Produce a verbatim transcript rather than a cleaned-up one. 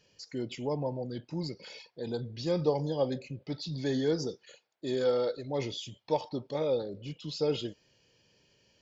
Parce que tu vois, moi, mon épouse, elle aime bien dormir avec une petite veilleuse. Et, euh, et moi, je supporte pas euh, du tout ça. J'ai